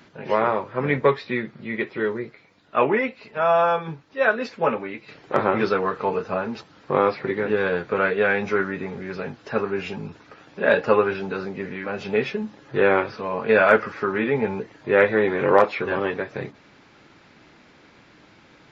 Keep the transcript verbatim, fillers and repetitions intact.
Actually. Wow. How many books do you, you get through a week? A week? Um, yeah, at least one a week. Uh-huh. Because I work all the time. Wow, that's pretty good. Yeah, but I, yeah, I enjoy reading because I, television, yeah, television doesn't give you imagination. Yeah. So, yeah, I prefer reading and... Yeah, I hear you, man. It rots your yeah. mind, I think.